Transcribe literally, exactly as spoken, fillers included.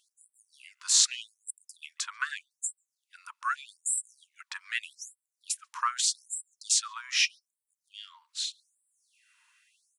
The snow into melt in the brain or diminish as the process of dissolution fails.